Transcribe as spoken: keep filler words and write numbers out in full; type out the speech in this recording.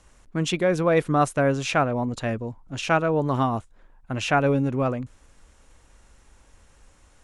When she goes away from us, there is a shadow on the table, a shadow on the hearth, and a shadow in the dwelling.